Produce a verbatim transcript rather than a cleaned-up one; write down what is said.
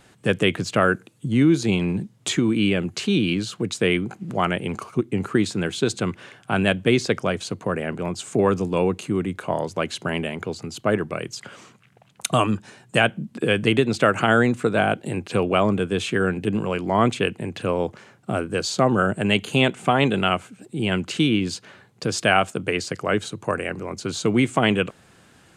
that they could start using two E M Ts, which they want to inc- increase in their system, on that basic life support ambulance for the low acuity calls like sprained ankles and spider bites. Um, that uh, they didn't start hiring for that until well into this year and didn't really launch it until uh, this summer. And they can't find enough E M Ts to staff the basic life support ambulances. So we find it